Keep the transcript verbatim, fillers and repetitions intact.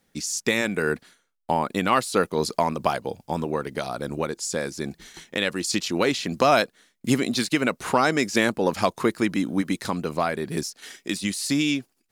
standard on, in our circles on the Bible, on the Word of God and what it says in, in every situation. But giving, just giving a prime example of how quickly be, we become divided is, is you see